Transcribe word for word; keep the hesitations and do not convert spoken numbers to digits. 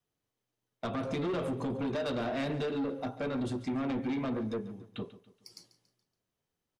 La partitura fu completata da Händel appena due settimane prima del debutto.